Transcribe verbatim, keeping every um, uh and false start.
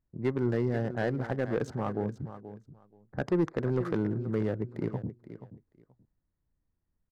جيب اللي هي أقل حاجة باسم معجون. هتلاقيه بيتكلم له في المية بكتير.